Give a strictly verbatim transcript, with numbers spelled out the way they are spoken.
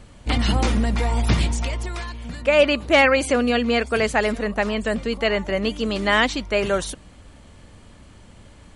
Katy Perry se unió el miércoles al enfrentamiento en Twitter entre Nicki Minaj y Taylor Swift.